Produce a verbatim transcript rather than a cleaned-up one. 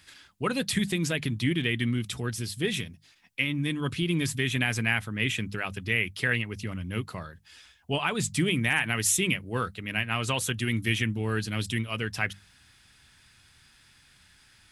what are the two things I can do today to move towards this vision? And then repeating this vision as an affirmation throughout the day, carrying it with you on a note card. Well, I was doing that and I was seeing it work. I mean, I, and I was also doing vision boards and I was doing other types